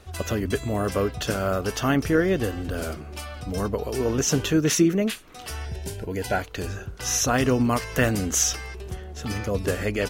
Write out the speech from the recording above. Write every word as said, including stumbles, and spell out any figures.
I'll tell you a bit more about uh, the time period and uh, more about what we'll listen to this evening. But we'll get back to Saido Martens, something called the Hege